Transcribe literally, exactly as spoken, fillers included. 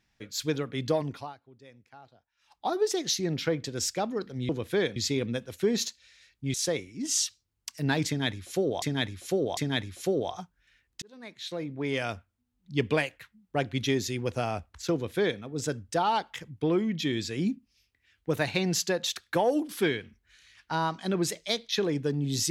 whether it be Don Clark or Dan Carter. I was actually intrigued to discover at the Museum that the first New Seas in eighteen eighty-four, eighteen eighty-four, eighteen eighty-four didn't actually wear your black rugby jersey with a silver fern. It was a dark blue jersey with a hand-stitched gold fern. Um, and it was actually the New Zealand